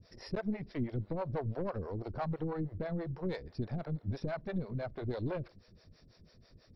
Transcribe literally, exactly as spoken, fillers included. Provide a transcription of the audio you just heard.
seventy feet above the water over the Commodore Barry Bridge. It happened this afternoon after their lift